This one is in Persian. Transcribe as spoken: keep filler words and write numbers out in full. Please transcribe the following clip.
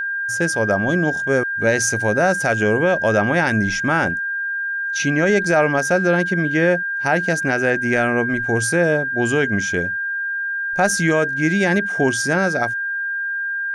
اساس آدمای نخبه و استفاده از تجارب آدمای اندیشمند. چینی‌ها یک ضرب المثل دارن که میگه هر کس نظر دیگران رو میپرسه بزرگ میشه. پس یادگیری یعنی پرسیدن از افراد